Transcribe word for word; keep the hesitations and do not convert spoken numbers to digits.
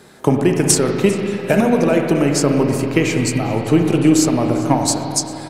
completed circuit, and I would like to make some modifications now to introduce some other concepts.